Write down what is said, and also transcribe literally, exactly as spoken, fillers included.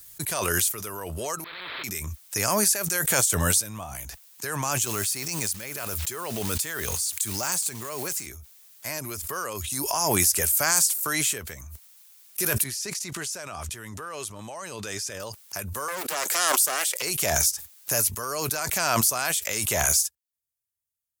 Colors for their award-winning seating, they always have their customers in mind. Their modular seating is made out of durable materials to last and grow with you. And with Burrow, you always get fast, free shipping. Get up to sixty percent off during Burrow's Memorial Day sale at burrow.com slash ACAST. That's burrow.com slash ACAST.